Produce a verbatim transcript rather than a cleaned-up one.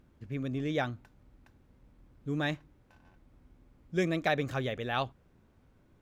จะพิมพ์วันนี้หรือยังรู้ไหมเรื่องนั้นกลายเป็นข่าวใหญ่ไปแล้ว